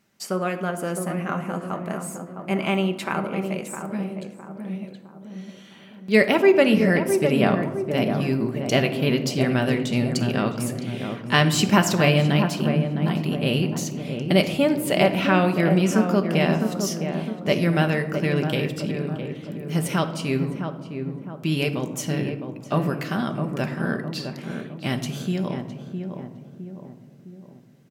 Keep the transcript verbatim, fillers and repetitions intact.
the Lord loves us and how he'll help us in any trial that we face. Right, right. Your Everybody Hurts video that you dedicated to your mother, June T. Oakes, um, she passed away in nineteen ninety-eight, and it hints at how your musical gift that your mother clearly gave to you has helped you be able to overcome the hurt and to heal.